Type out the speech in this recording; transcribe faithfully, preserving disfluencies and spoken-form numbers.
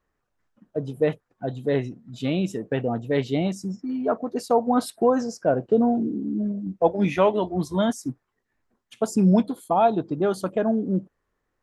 a, diver, a divergência, perdão, a divergências, e aconteceu algumas coisas, cara, que eu não, não alguns jogos, alguns lances, tipo assim, muito falho, entendeu? Só que era um, um